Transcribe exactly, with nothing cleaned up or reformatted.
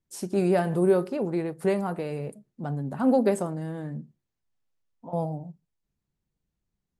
지기 위한 노력이 우리를 불행하게 만든다. 한국에서는, 어,